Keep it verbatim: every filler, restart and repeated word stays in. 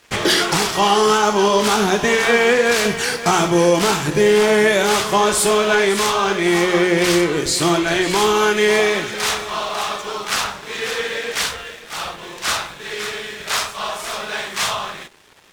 أخا أبو مهدي أبو مهدي أخا سليماني سليماني